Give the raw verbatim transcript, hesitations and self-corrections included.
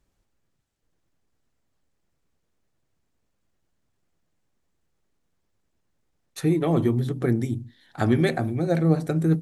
Sí, no, yo me sorprendí. A mí me, a mí me agarró bastante de